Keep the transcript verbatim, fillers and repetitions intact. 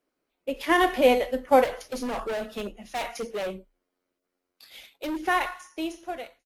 It can appear that the product is not working effectively. In fact, these products